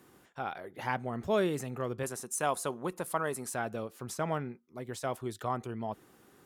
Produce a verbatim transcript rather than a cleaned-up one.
uh, have more employees and grow the business itself. So with the fundraising side, though, from someone like yourself who's gone through multiple